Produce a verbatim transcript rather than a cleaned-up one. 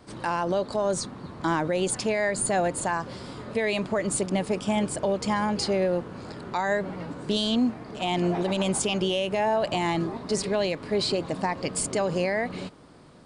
Uh, locals uh, raised here, so it's a very important significance, Old Town, to our being and living in San Diego, and just really appreciate the fact it's still here.